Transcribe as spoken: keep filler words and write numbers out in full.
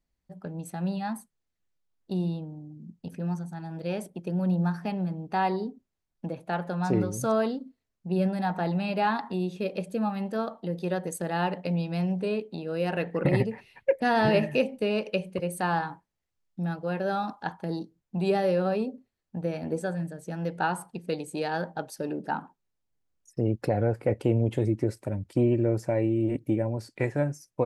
con mis amigas y, y fuimos a San Andrés y tengo una imagen mental de estar tomando Sí. sol, viendo una palmera y dije, este momento lo quiero atesorar en mi mente y voy a recurrir cada vez que esté estresada. Me acuerdo hasta el día de hoy de, de esa sensación de paz y felicidad absoluta. Sí, claro, es que aquí hay muchos sitios tranquilos, hay, digamos, esas,